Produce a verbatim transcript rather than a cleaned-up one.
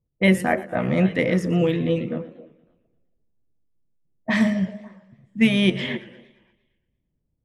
Exactamente, es muy lindo. Sí,